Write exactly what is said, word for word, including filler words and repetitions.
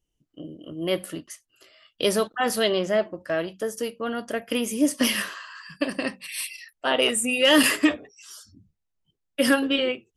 en Netflix. Eso pasó en esa época. Ahorita estoy con otra crisis, pero parecida. También.